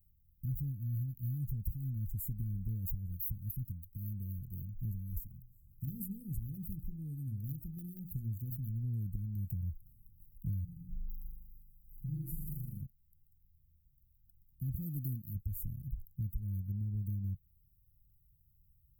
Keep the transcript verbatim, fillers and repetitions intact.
Actually, I had I actually had time to actually sit down and do it, so I was like, I fucking banged it out, dude. It was awesome. And I was nervous. I didn't think people were gonna like the video because it was different. I never really done like a. Um, I played the game Episode, like the, the mobile game.